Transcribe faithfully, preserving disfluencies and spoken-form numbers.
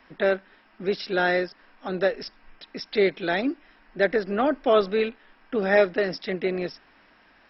which lies on the st straight line, that is not possible to have the instantaneous